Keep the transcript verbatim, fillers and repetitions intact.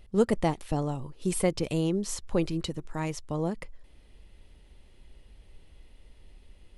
"Look at that fellow," he said to Ames, pointing to the prize bullock.